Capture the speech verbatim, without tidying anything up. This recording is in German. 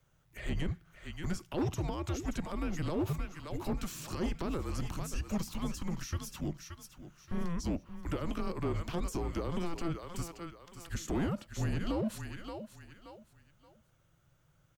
hängen und ist automatisch mit dem anderen gelaufen und konnte frei ballern. Also im Prinzip wurdest du dann zu einem Geschützturm. Mhm. So, und der andere, oder ein Panzer, und der andere hat halt das, das gesteuert, wo er hinlauft.